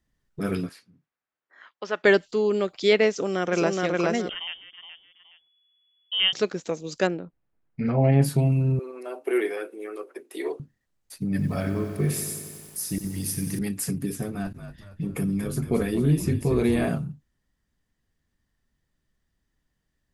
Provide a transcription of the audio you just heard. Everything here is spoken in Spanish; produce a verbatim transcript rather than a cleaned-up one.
La relación. O sea, pero tú no quieres una Es una relación con ella. relación. Es lo que estás buscando. No es un- una prioridad ni un objetivo. Sin embargo, pues si mis sentimientos empiezan a encaminarse por ahí, sí podría